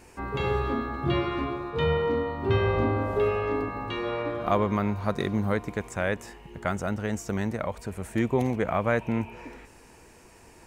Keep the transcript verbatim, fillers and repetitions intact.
Aber man hat eben in heutiger Zeit ganz andere Instrumente auch zur Verfügung. Wir arbeiten